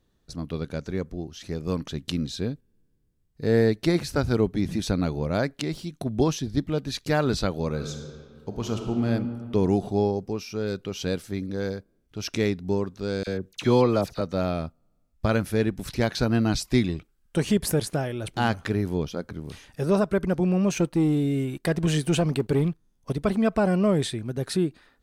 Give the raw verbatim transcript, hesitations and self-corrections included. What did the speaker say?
από το δεκατρία που σχεδόν ξεκίνησε, ε, και έχει σταθεροποιηθεί σαν αγορά και έχει κουμπώσει δίπλα της και άλλες αγορές, όπως ας πούμε το ρούχο, όπως ε, το surfing, ε, το skateboard ε, και όλα αυτά τα παρεμφέρει που φτιάξαν ένα στυλ. Το hipster style, ας πούμε. Ακριβώς, ακριβώς. Εδώ θα πρέπει να πούμε όμως ότι κάτι που συζητούσαμε και πριν, ότι υπάρχει μια παρανόηση μεταξύ